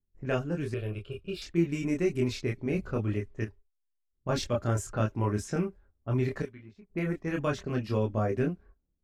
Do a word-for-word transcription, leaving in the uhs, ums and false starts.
silahlar üzerindeki işbirliğini de genişletmeyi kabul etti. Başbakan Scott Morrison, Amerika Birleşik Devletleri Başkanı Joe Biden,